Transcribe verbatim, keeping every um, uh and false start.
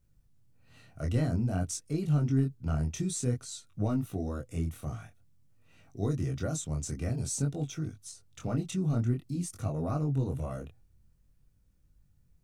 Again, that's eight hundred, nine two six, one four eight five. Or the address once again is Simple Truths, twenty-two hundred East Colorado Boulevard,